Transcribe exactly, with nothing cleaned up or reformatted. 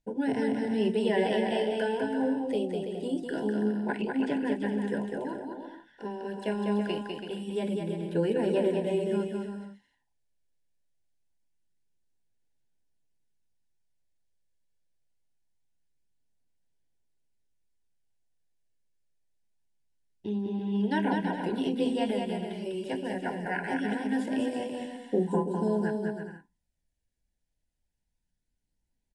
Đúng rồi anh, thì bây giờ là em đang có muốn tìm một chiếc ờ, khoảng chắc là năm chỗ ờ, cho các gia đình, chủ yếu là gia đình đi thôi. Ừm, nó rộng rãi, kiểu như em đi gia đình thì chắc là rộng rãi thì nó nó sẽ phù hợp hơn ạ.